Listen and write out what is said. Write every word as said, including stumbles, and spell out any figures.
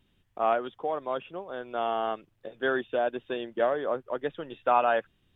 uh, it was quite emotional and, um, and very sad to see him go. I, I guess when you start A F